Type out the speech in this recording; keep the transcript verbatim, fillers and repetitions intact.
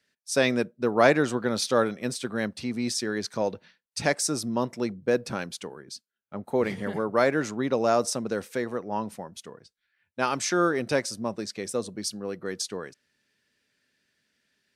saying that the writers were going to start an Instagram T V series called Texas Monthly Bedtime Stories. I'm quoting here, where writers read aloud some of their favorite long form stories. Now, I'm sure in Texas Monthly's case, those will be some really great stories.